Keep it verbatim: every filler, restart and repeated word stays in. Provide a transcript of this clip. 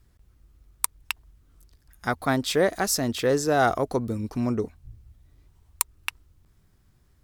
Akwankyerɛ asɛnkyerɛdze a ɔkɔ benkum do.